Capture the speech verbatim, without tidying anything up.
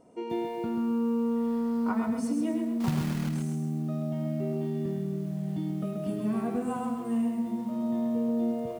I remember singing thinking I belong there.